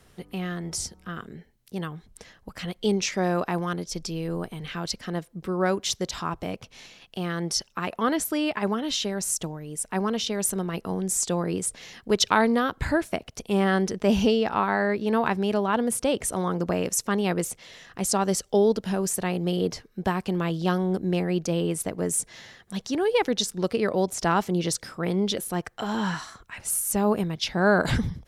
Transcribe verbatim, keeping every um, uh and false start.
and, um, you know, what kind of intro I wanted to do and how to kind of broach the topic. And I honestly, I want to share stories. I want to share some of my own stories, which are not perfect. And they are, you know, I've made a lot of mistakes along the way. It was funny. I was, I saw this old post that I had made back in my young married days that was like, you know, you ever just look at your old stuff and you just cringe? It's like, ugh, I was so immature.